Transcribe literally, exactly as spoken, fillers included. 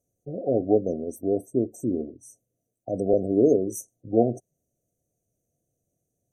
or woman is worth your tears, and the one who is won't